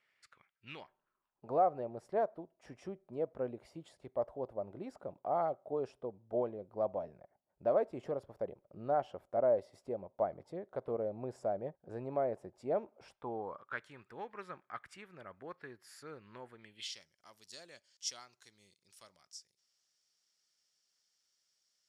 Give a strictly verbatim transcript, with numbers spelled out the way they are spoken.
Но главная мысля тут чуть-чуть не про лексический подход в английском, а кое-что более глобальное. Давайте еще раз повторим. Наша вторая система памяти, которая мы сами, занимается тем, что каким-то образом активно работает с новыми вещами, а в идеале чанками информации.